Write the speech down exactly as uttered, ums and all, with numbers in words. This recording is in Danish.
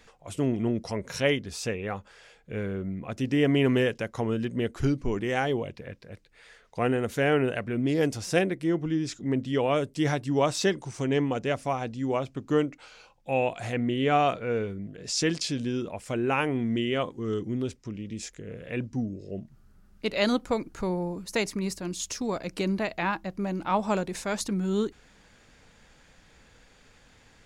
og sådan nogle, nogle konkrete sager. Øhm, og det er det, jeg mener med, at der er kommet lidt mere kød på. Det er jo, at, at, at Grønland og Færøerne er blevet mere interessante geopolitisk, men de, også, de har de jo også selv kunne fornemme, og derfor har de jo også begyndt at have mere øh, selvtillid og forlange mere øh, udenrigspolitisk øh, albuerum. Et andet punkt på statsministerens turagenda er, at man afholder det første møde